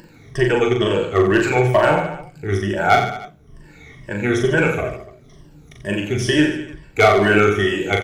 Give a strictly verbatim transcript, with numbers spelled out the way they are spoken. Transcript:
Take a look at the original file. There's the app, and here's the minify. And you can see it got rid of the